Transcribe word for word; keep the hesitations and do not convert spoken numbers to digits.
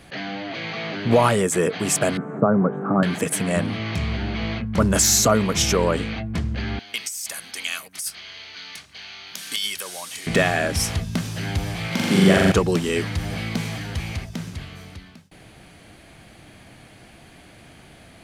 Why is it we spend so much time fitting in when there's so much joy in standing out? Be the one who dares. B M W.